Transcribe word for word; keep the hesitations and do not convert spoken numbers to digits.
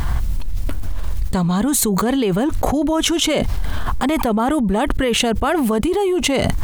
તમારું sugar level ખૂબ ઓછું છે અને તમારું બ્લડ પ્રેશર પણ વધી રહ્યું છે.